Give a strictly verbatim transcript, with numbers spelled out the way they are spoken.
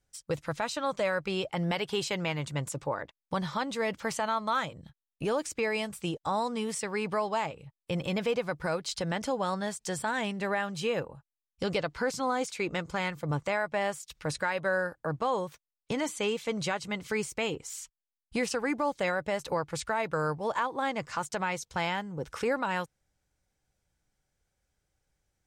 with professional therapy and medication management support. one hundred percent online. You'll experience the all-new Cerebral Way, an innovative approach to mental wellness designed around you. You'll get a personalized treatment plan from a therapist, prescriber, or both in a safe and judgment-free space. Your Cerebral therapist or prescriber will outline a customized plan with clear milestones.